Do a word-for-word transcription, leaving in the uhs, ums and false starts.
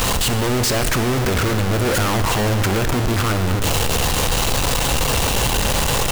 A few minutes afterward they heard another owl calling directly behind them.